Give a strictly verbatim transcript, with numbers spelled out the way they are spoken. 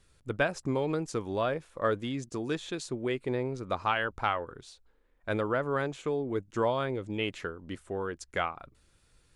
The best moments of life are these delicious awakenings of the higher powers, and the reverential withdrawing of nature before its God.